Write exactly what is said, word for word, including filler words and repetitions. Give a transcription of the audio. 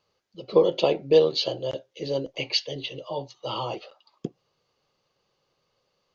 The prototype build center is an extension of the Hive.